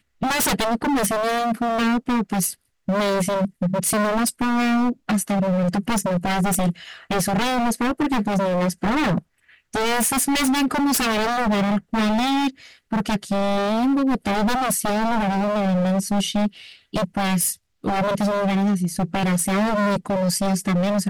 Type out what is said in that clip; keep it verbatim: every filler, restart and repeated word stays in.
no sé, tengo como ese miedo infundado, pero pues me dicen, si no lo has probado hasta el momento, pues no puedes decir, es horrible, no has probado porque pues no lo has probado. Entonces es más bien como saber el lugar al cual ir, porque aquí en Bogotá hay demasiados lugares donde venden sushi y pues obviamente son lugares así súper aseados, muy conocidos también, o sea,